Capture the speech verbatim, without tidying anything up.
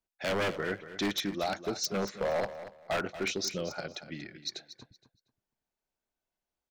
However, due to lack of snowfall, artificial snow had to be used.